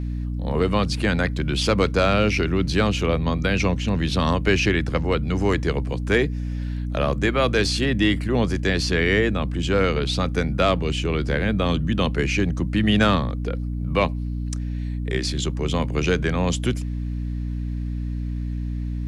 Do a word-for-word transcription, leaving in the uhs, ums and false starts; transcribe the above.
ont revendiqué un acte de sabotage. L'audience sur la demande d'injonction visant à empêcher les travaux a de nouveau été reportée. Alors, des barres d'acier et des clous ont été insérés dans plusieurs centaines d'arbres sur le terrain dans le but d'empêcher une coupe imminente. Bon. Et ses opposants au projet dénoncent toutes